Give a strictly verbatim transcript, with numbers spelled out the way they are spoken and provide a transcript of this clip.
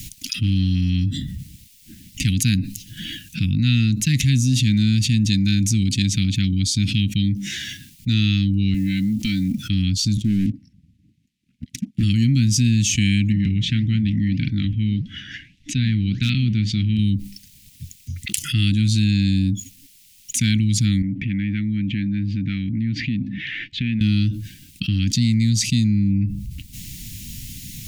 呃挑战。好，那在开始之前呢，先简单自我介绍一下，我是浩峰。那我原本呃是做呃原本是学旅游相关领域的，然后在我大二的时候，呃就是在路上填了一张问卷，认识到 Nu Skin， 所以呢，呃经营 Nu Skin。